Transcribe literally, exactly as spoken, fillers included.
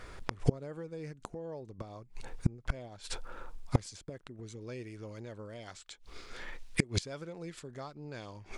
But whatever they had quarreled about in the past, I suspect it was a lady, though I never asked. It was evidently forgotten now,